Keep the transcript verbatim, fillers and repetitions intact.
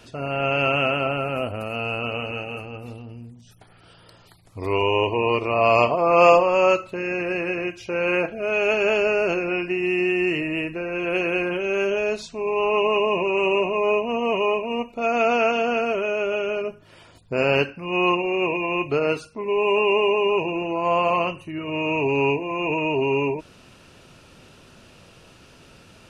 Rorate celine super, et nubes pluant ius.